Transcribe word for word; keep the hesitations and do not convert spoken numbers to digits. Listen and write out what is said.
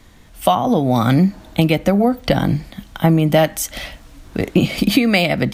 follow one and get their work done. I mean, that's, you may have a